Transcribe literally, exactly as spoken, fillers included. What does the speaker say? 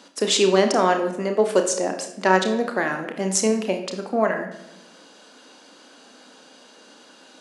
So she went on with nimble footsteps, dodging the crowd, and soon came to the corner.